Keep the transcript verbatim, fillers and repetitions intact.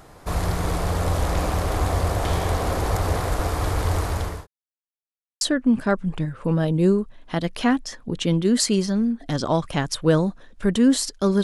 A certain carpenter whom I knew had a cat which in due season, as all cats will, produced a little